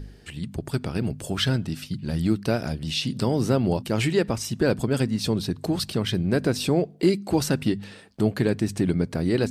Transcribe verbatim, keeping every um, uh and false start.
Julie pour préparer mon prochain défi, la Iota à Vichy, dans un mois. Car Julie a participé à la première édition de cette course qui enchaîne natation et course à pied. Donc elle a testé le matériel,